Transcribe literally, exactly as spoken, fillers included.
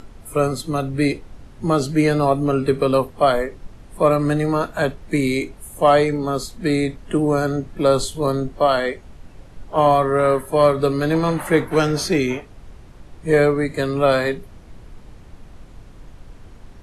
Friends, must be, must be an odd multiple of pi. For a minima at p, phi must be two n plus one pi. Or uh, for the minimum frequency, here we can write